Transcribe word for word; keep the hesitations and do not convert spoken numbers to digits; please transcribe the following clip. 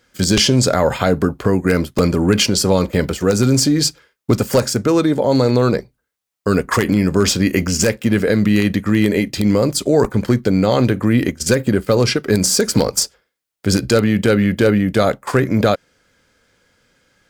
Physicians, our hybrid programs blend the richness of on-campus residencies with the flexibility of online learning. Earn a Creighton University Executive M B A degree in eighteen months or complete the non-degree Executive Fellowship in six months. Visit w w w dot creighton dot com.